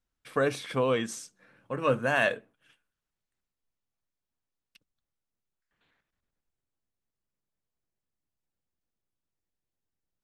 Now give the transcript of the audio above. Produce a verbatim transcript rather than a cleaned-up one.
Fresh choice. What about that?